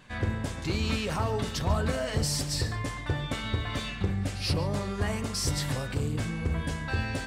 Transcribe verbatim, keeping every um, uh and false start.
Die Hauptrolle ist schon längst vergeben.